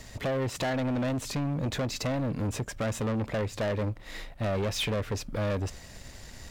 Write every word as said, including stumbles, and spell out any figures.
players starting in the men's team in twenty ten, and, and six Barcelona players starting uh, yesterday for uh, the